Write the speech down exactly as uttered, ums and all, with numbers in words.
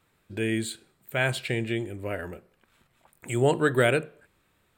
today's fast-changing environment. You won't regret it.